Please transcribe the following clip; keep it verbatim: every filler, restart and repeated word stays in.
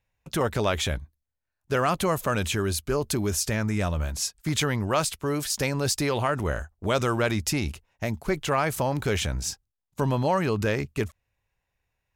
Outdoor Collection. Their outdoor furniture is built to withstand the elements, featuring rust-proof stainless steel hardware, weather-ready teak, and quick-dry foam cushions. For Memorial Day, get